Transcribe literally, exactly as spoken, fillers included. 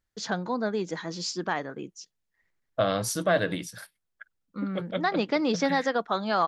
成功的例子还是失败的例子？呃，失败的例子。嗯，那你跟你现在这个朋友